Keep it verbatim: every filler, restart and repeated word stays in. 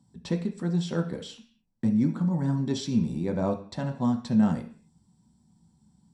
a ticket for the circus, and you come around to see me about ten o'clock tonight.